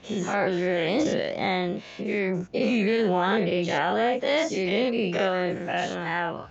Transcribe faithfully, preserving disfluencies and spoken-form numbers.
harder into it. And you're, if you really want a big job like this, you're going to be going professional level.